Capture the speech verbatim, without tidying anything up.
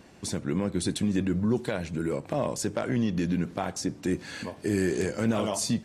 Tout simplement que c'est une idée de blocage de leur part. C'est pas une idée de ne pas accepter bon. et, et un Alors, article